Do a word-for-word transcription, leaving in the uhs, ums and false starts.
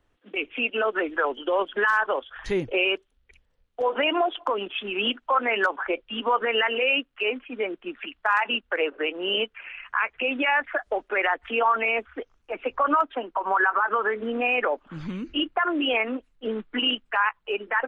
decirlo de los dos lados. Sí. Eh, podemos coincidir con el objetivo de la ley, que es identificar y prevenir aquellas operaciones que se conocen como lavado de dinero. Uh-huh. Y también implica el dar